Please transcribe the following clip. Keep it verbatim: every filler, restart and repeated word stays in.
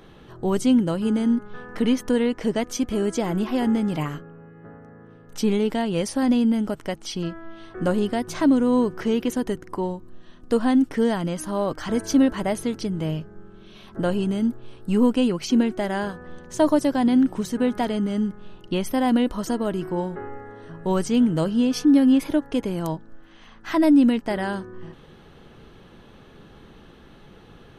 오직 너희는 그리스도를 그같이 배우지 아니하였느니라. 진리가 예수 안에 있는 것 같이 너희가 참으로 그에게서 듣고 또한 그 안에서 가르침을 받았을진데 너희는 유혹의 욕심을 따라 썩어져가는 구습을 따르는 옛사람을 벗어버리고 오직 너희의 심령이 새롭게 되어 하나님을 따라